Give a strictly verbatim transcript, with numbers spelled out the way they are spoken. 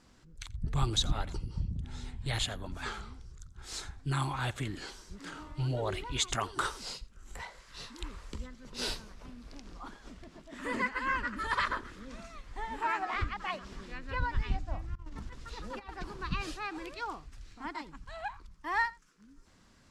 bunks are Yashabamba. Now I feel more strong.